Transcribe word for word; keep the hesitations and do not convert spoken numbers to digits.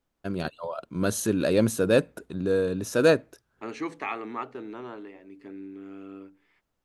فاهم؟ يعني هو مثل ايام السادات ل- للسادات. انا شفت على ما ان انا يعني كان